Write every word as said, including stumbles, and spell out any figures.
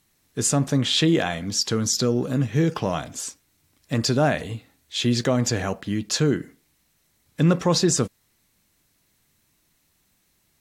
is something she aims to instill in her clients. And today, she's going to help you too. In the process of